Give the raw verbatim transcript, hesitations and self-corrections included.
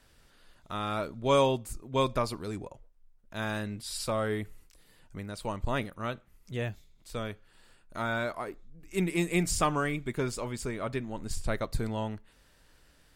Uh, World World does it really well. And so, I mean, that's why I'm playing it, right? Yeah. So, uh, I in, in in summary, because obviously I didn't want this to take up too long,